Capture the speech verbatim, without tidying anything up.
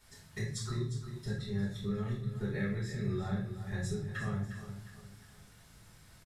It's good that you have learned that everything in life has a price.